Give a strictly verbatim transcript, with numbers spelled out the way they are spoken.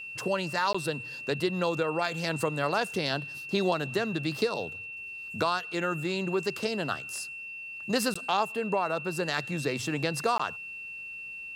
twenty thousand that didn't know their right hand from their left hand, he wanted them to be killed. God intervened with the Canaanites. And this is often brought up as an accusation against God.